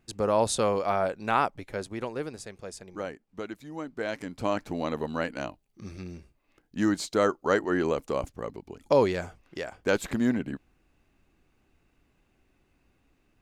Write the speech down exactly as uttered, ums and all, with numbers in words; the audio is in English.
but also uh, not because we don't live in the same place anymore. Right. But if you went back and talked to one of them right now, mm-hmm. you would start right where you left off probably. Oh, yeah. Yeah. That's community.